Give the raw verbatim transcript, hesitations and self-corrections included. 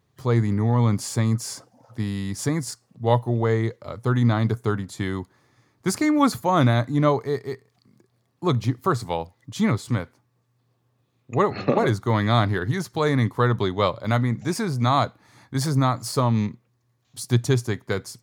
play the New Orleans Saints. The Saints walk away uh, thirty-nine to thirty-two. This game was fun. Uh, you know, it, it, look, G- first of all, Geno Smith. What what is going on here? He is playing incredibly well. And I mean, this is not this is not some statistic that's